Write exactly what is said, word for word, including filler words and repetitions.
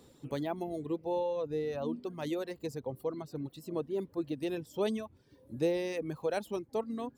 Acompañamos un grupo de adultos mayores que se conforma hace muchísimo tiempo y que tiene el sueño de mejorar su entorno